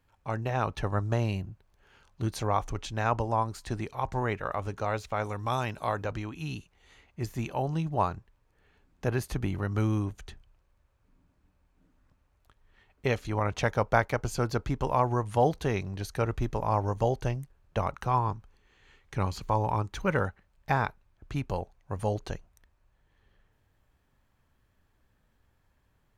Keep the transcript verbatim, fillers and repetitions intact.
are now to remain. Lutzeroth, which now belongs to the operator of the Garzweiler mine, R W E, is the only one that is to be removed. If you want to check out back episodes of People Are Revolting, just go to people are revolting dot com. You can also follow on Twitter at People Revolting.